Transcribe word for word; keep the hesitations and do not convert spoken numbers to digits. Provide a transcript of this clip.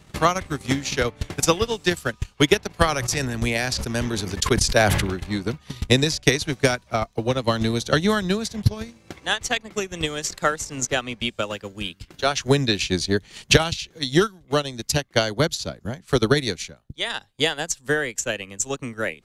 product review show. It's a little different. We get the products in and we ask the members of the Twit staff to review them. In this case, we've got uh, one of our newest. Are you our newest employee? Not technically the newest. Karsten's got me beat by like a week. Josh Windish is here. Josh, you're running the Tech Guy website, right, for the radio show? Yeah, yeah, that's very exciting. It's looking great.